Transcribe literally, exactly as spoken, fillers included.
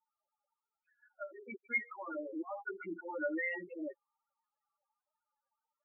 A busy street corner with lots of people and a man in it.